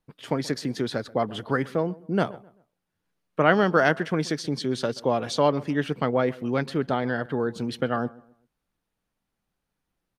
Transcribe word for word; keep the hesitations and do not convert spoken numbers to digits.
twenty sixteen Suicide Squad was a great film? No. But I remember after twenty sixteen Suicide Squad, I saw it in theaters with my wife. We went to a diner afterwards, and we spent our